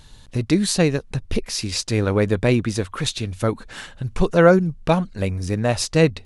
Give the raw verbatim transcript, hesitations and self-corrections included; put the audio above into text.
They do say that the pixies steal away the babies of Christian folk and put their own bantlings in their stead.